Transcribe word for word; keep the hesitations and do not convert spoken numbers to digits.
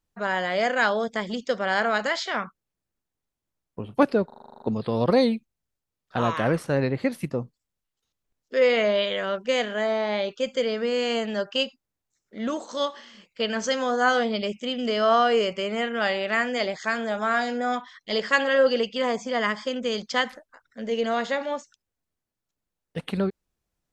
para la guerra, ¿vos estás listo para dar batalla? Por supuesto, como todo rey, a la Ah, cabeza del ejército. pero qué rey, qué tremendo, qué lujo que nos hemos dado en el stream de hoy de tenerlo al grande Alejandro Magno. Alejandro, algo que le quieras decir a la gente del chat antes de que nos vayamos. Es que no